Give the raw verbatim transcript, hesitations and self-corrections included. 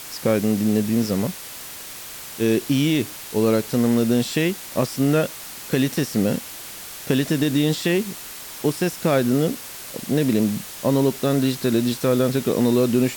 kaydını dinlediğin zaman e, iyi olarak tanımladığın şey aslında kalitesi mi? Kalite dediğin şey o ses kaydının ne bileyim analogdan dijitale, dijitalden tekrar analoğa dönüş